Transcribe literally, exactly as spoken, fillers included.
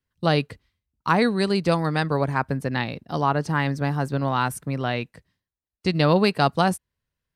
Like, I really don't remember what happens at night. A lot of times my husband will ask me like, did Noah wake up last?